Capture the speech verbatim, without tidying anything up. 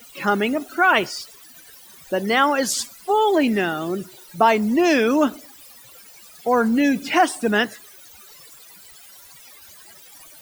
coming of Christ, that now is fully known by new or New Testament